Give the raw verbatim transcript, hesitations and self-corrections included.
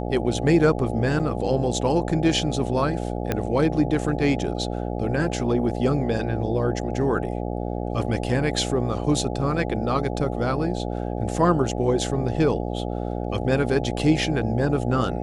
It was made up of men of almost all conditions of life and of widely different ages, though naturally with young men in a large majority, of mechanics from the Housatonic and Naugatuck valleys, and farmers' boys from the hills, of men of education and men of none,